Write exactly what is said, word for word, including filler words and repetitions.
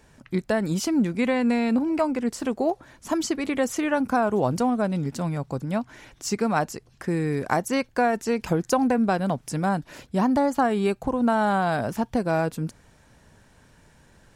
일단 이십육 일에는 홈 경기를 치르고 삼십일 일에 스리랑카로 원정을 가는 일정이었거든요. 지금 아직 그 아직까지 결정된 바는 없지만 이 한 달 사이에 코로나 사태가 좀